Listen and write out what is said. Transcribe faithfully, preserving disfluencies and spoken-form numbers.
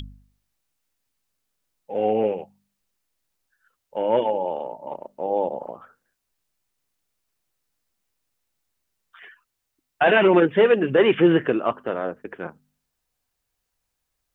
اه اه اه انا الرومانسيه بالنسبه لي فيزيكال اكتر على فكره.